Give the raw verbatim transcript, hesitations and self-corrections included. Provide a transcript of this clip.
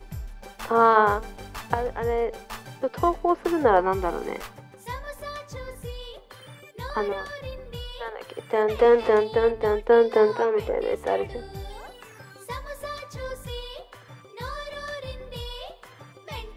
ああ、あれ投稿するならなんだろうね。あのなんだっけ、タンタンタンタンタンタンタンタンみたいなやつあるじゃん。